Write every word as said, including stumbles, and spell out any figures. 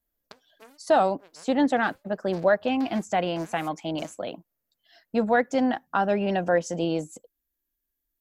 So students are not typically working and studying simultaneously. You've worked in other universities